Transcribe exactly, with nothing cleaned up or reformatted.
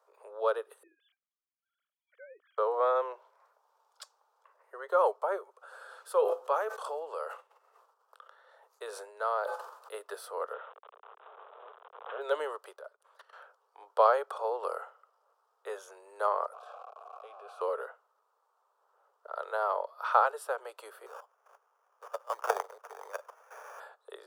what it is. So, um, here we go. Bi- so, bipolar is not a disorder. Let me repeat that. Bipolar is not a disorder. Uh, now, how does that make you feel? I'm kidding, I'm kidding.